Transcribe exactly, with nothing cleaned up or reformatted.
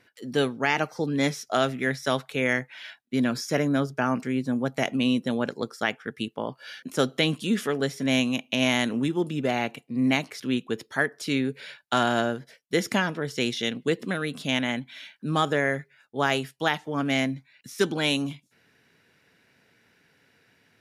the radicalness of your self-care, you know, setting those boundaries and what that means and what it looks like for people. So thank you for listening. And we will be back next week with part two of this conversation with Marie Cannon, mother, wife, Black woman, sibling,